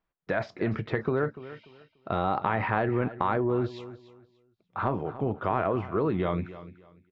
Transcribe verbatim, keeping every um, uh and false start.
desk in particular, uh, I had when I was, oh, oh God, I was really young.